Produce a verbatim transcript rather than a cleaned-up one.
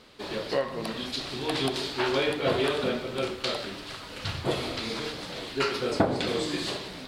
Lūdzu, vai ir kādi jautājumi par darba kārtību? Deputāts Kristovskis.